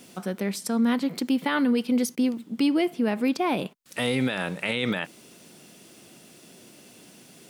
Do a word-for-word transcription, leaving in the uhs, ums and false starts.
that there's still magic to be found and we can just be be with you every day. Amen. Amen.